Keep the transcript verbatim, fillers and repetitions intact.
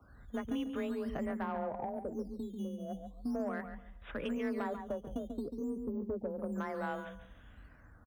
Let me bring with an avowal all that would please me more, for in your life there can't be anything bigger than my love.